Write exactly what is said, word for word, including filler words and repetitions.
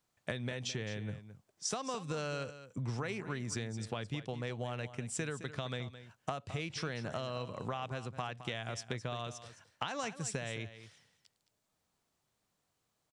and mention some of the great reasons why people may want to consider becoming a patron of Rob Has a Podcast, because I like to say